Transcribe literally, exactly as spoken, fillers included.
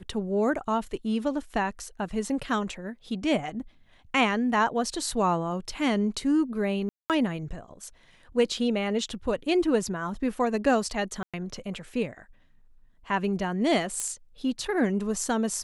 to ward off the evil effects of his encounter, he did, and that was to swallow ten two-grain quinine pills, which he managed to put into his mouth before the ghost had time to interfere. Having done this, he turned with some